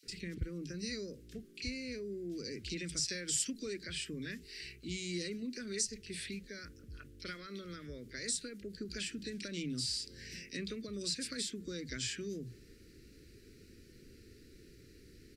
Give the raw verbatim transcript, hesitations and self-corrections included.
Así que me preguntan, Diego, por que uh, querem fazer suco de caju, né? E aí muitas vezes que fica travando na boca. Isso é porque o caju tem taninos. Então, quando você faz suco de caju,